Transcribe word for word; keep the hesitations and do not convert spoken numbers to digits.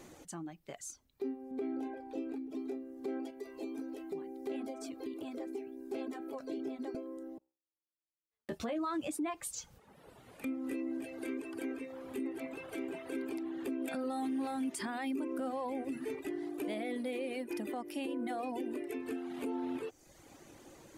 sound like this. One and a two E and a three and a four E and a one. The play along is next. A long, long time ago, there lived a volcano.